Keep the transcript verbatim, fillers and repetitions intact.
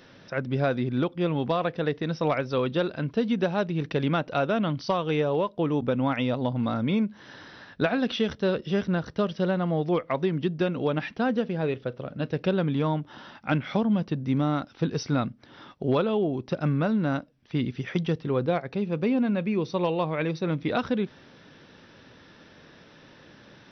سعد بهذه اللقية المباركة التي نسأل الله عز وجل أن تجد هذه الكلمات آذانا صاغية وقلوبا واعية، اللهم آمين. لعلك شيخ شيخنا اخترت لنا موضوع عظيم جدا ونحتاجه في هذه الفترة. نتكلم اليوم عن حرمة الدماء في الإسلام. ولو تأملنا في في حجة الوداع كيف بين النبي صلى الله عليه وسلم في آخر